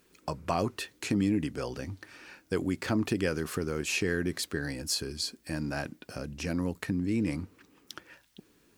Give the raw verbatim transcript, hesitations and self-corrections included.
about community building, that we come together for those shared experiences and that uh, general convening